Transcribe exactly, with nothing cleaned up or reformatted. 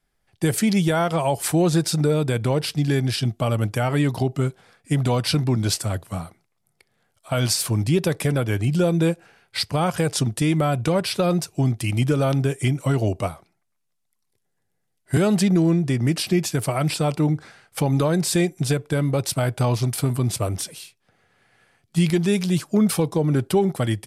der viele Jahre auch Vorsitzender der deutsch-niederländischen Parlamentariergruppe im Deutschen Bundestag war. Als fundierter Kenner der Niederlande sprach er zum Thema Deutschland und die Niederlande in Europa. Hören Sie nun den Mitschnitt der Veranstaltung vom neunzehnten September zweitausendfünfundzwanzig. Die gelegentlich unvollkommene Tonqualität